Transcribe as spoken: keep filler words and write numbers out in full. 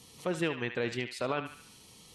Fazer uma entradinha com salame?